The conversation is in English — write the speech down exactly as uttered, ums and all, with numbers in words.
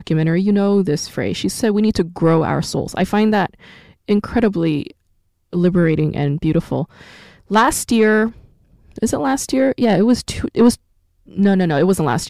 documentary, you know this phrase. She said we need to grow our souls. I find that incredibly liberating and beautiful. Last year, is it last year? Yeah, it was two, it was, no, no, no, it wasn't last year.